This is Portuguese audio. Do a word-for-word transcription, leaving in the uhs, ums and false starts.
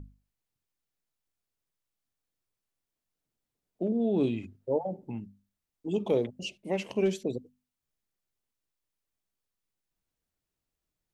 Ui, top. Mas o quê? Vais, vais correr este ano?